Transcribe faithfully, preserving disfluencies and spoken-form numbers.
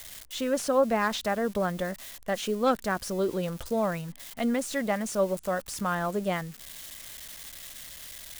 She was so abashed at her blunder that she looked absolutely imploring, and Mister Dennis Oglethorpe smiled again.